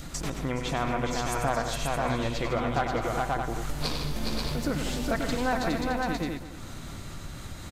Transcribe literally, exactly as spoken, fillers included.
Nie musiałem nawet się starać pomijać jego ataków. No cóż, tak czy inaczej, czy inaczej.